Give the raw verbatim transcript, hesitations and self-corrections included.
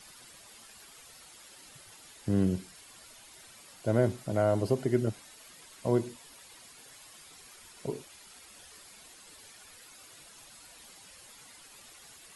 امم تمام، انا انبسطت جدا. اول